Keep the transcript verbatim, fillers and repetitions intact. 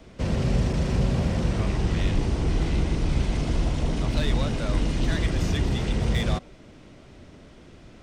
I'll tell you what though, carrying the sixty paid off.